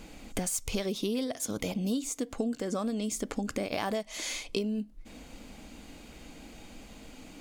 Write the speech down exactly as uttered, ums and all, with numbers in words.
das Perihel, also der nächste Punkt der Sonne, nächste Punkt der Erde im